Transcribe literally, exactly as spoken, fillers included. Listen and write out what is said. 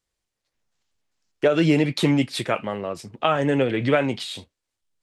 Ya da yeni bir kimlik çıkartman lazım. Aynen öyle, güvenlik için.